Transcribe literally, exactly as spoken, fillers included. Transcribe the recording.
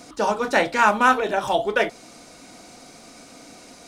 จอร์จก็ใจกล้ามากเลยนะขอกูแต่ง